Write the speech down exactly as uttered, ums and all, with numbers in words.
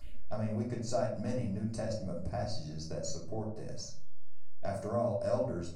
I mean, we could cite many New Testament passages that support this. After all, elders